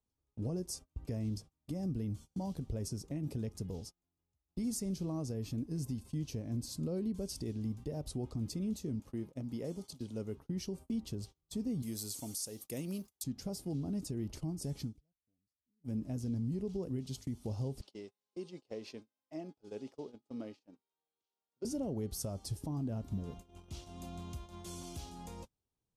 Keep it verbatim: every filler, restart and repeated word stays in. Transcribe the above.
wallets, games, gambling, marketplaces, and collectibles. Decentralization is the future, and slowly but steadily dApps will continue to improve and be able to deliver crucial features to their users, from safe gaming to trustful monetary transaction platforms, even as an immutable registry for healthcare, education, and political information. Visit our website to find out more.